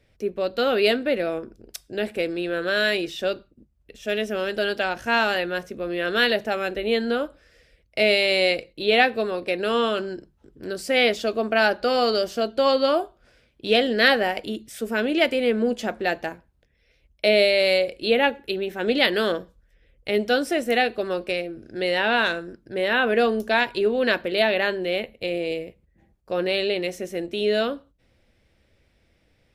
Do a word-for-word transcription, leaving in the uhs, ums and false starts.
tipo, todo bien, pero no es que mi mamá y yo, yo en ese momento no trabajaba, además, tipo, mi mamá lo estaba manteniendo, eh, y era como que no, no sé, yo compraba todo, yo todo, y él nada, y su familia tiene mucha plata, eh, y era, y mi familia no, entonces era como que me daba, me daba bronca, y hubo una pelea grande, eh, con él en ese sentido.